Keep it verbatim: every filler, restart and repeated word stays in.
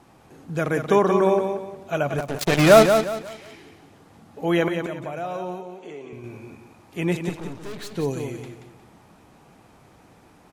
de retorno a la presencialidad, obviamente amparado en, en este contexto de